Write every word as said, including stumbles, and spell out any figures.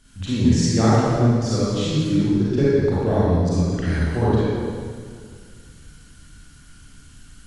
Genius, the occupants of chiefly with the technical problems of the pianoforte.